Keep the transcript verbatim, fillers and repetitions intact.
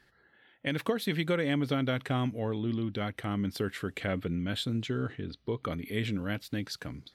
And of course, if you go to amazon dot com or lulu dot com and search for Kevin Messenger, his book on the Asian rat snakes comes